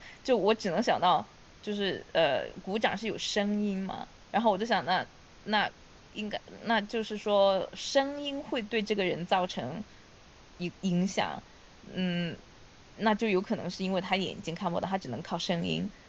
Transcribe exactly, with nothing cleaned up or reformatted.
就我只能想到就是呃鼓掌是有声音嘛，然后我就想那那应该那就是说声音会对这个人造成影影响，嗯，那就有可能是因为他眼睛看不到，他只能靠声音